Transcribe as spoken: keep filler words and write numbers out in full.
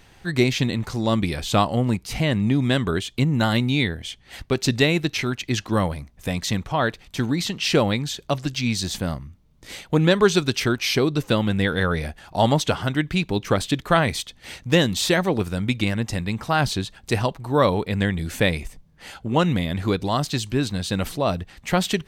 congregation in Colombia saw only ten new members in nine years, but today the church is growing, thanks in part to recent showings of the Jesus Film. When members of the church showed the film in their area, almost one hundred people trusted Christ. Then several of them began attending classes to help grow in their new faith. One man who had lost his business in a flood trusted